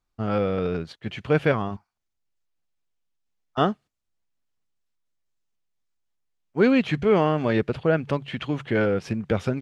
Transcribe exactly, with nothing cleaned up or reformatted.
Euh, ce que tu préfères, hein. Hein? Oui, oui, tu peux, hein. Moi, il n'y a pas de problème. Tant que tu trouves que c'est une personne